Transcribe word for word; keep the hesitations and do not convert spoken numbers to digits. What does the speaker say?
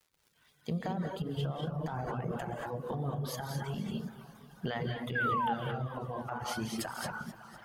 點解唔見咗大圍特有公路沙田嶺段對開個巴士站？